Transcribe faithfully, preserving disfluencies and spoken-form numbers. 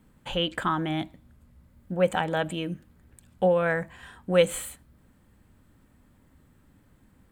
hate comment with I love you, or with